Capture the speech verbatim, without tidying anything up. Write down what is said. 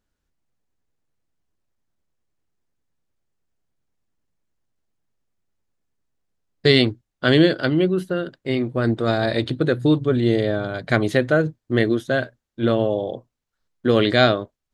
Sí, a mí me, a mí me gusta en cuanto a equipos de fútbol y a camisetas, me gusta lo, lo holgado.